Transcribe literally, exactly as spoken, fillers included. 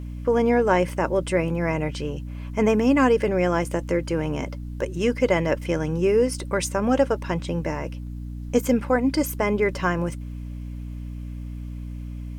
people in your life that will drain your energy, and they may not even realize that they're doing it, but you could end up feeling used or somewhat of a punching bag. It's important to spend your time with